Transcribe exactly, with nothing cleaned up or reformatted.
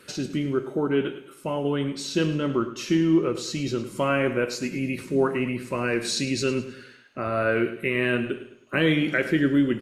is being recorded following sim number two of season five. That's the eighty-four eighty-five season. Uh, and I, I figured we would